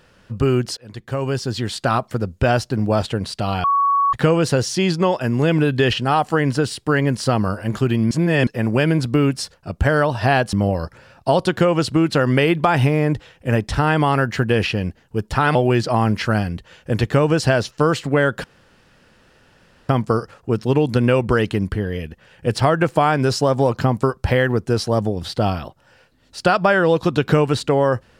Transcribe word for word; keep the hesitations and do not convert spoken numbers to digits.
boots, and Tecovas is your stop for the best in Western style. Tecovas has seasonal and limited edition offerings this spring and summer, including men's and women's boots, apparel, hats, and more. All Tecovas boots are made by hand in a time-honored tradition, with time always on trend. And Tecovas has first wear comfort with little to no break-in period. It's hard to find this level of comfort paired with this level of style. Stop by your local Tecovas store